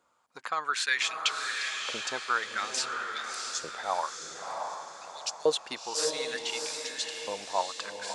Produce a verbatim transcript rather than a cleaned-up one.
The conversation turned contemporary gossip and power. Most people see that you can just home politics.